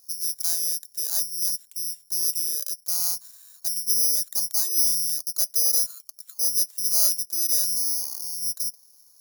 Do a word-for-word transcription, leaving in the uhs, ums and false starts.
проекты, агентские истории. Это объединение с компаниями, у которых схожая целевая аудитория, но не конкурентная.